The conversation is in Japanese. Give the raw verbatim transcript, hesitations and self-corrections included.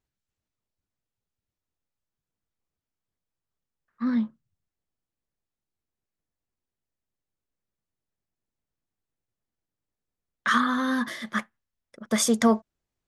はい。ああ、ま、私、東